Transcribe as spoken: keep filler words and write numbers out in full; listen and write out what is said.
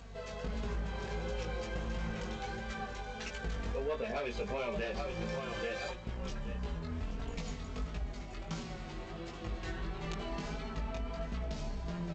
But what the hell is the point of this? How is the point of this?